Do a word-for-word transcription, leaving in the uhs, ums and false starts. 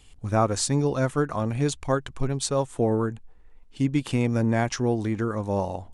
Without a single effort on his part to put himself forward, he became the natural leader of all.